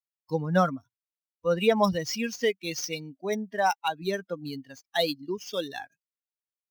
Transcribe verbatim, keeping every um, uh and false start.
Como norma, podríamos decirse que se encuentra abierto mientras hay luz solar.